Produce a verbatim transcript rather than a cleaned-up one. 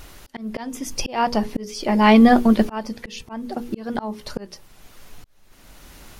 Ein ganzes Theater für sich alleine und er wartet gespannt auf ihren Auftritt.